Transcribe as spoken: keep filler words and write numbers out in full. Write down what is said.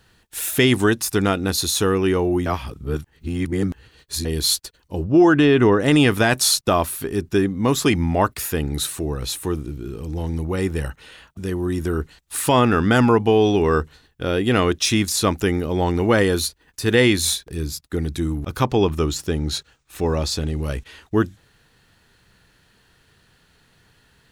favorites. They're not necessarily always awarded or any of that stuff. It, they mostly mark things for us for the, along the way there. They were either fun or memorable or, uh, you know, achieved something along the way, as today's is going to do a couple of those things for us anyway. We're